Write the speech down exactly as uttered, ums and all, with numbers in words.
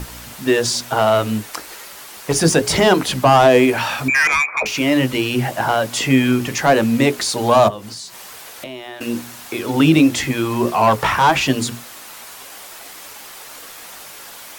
this um, it's this attempt by Christianity uh, to to try to mix loves, and it leading to our passions